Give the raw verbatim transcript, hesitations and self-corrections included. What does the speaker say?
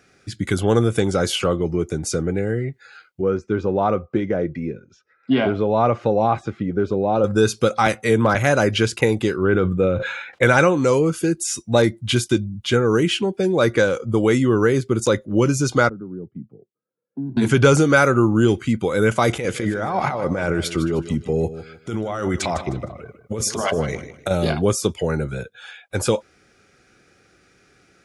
because one of the things I struggled with in seminary was there's a lot of big ideas. Yeah. There's a lot of philosophy. There's a lot of this, but I, in my head, I just can't get rid of the, and I don't know if it's like just a generational thing, like a, the way you were raised, but it's like, what does this matter to real people? Mm-hmm. If it doesn't matter to real people, and if I can't figure out how it matters to real people, then why are we talking about it? What's the point? Um, yeah. What's the point of it? And so